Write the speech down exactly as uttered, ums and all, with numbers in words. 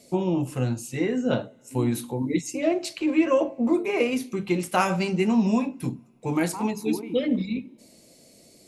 Com francesa, foi os comerciantes que virou burguês, porque ele estava vendendo muito. O comércio Ah, começou a foi? expandir.